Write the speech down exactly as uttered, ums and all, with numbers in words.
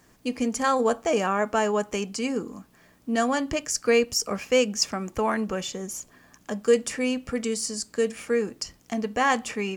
You can tell what they are by what they do. No one picks grapes or figs from thorn bushes. A good tree produces good fruit, and a bad tree